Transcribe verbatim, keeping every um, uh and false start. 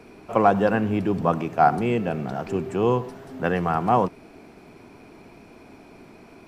Pelajaran hidup bagi kami dan cucu dari Mama.